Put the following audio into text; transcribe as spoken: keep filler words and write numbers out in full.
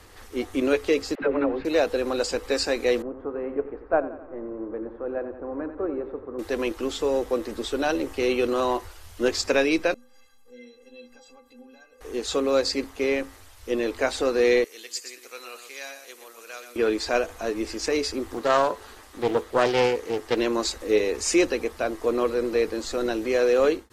Y, y no es que exista alguna posibilidad, tenemos la certeza de que hay muchos de ellos que están en Venezuela en este momento, y eso por un tema incluso constitucional, en que ellos no, no extraditan. Eh, en el caso particular, eh, solo decir que en el caso del extraditado Ronald Ojeda hemos logrado priorizar a dieciséis imputados, de los cuales eh, tenemos eh, siete que están con orden de detención al día de hoy.